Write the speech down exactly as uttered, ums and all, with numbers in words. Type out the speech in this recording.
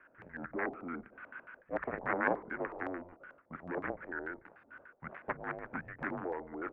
your adulthood, you're going to grow up in a home with loving parents, with siblings that you get along with,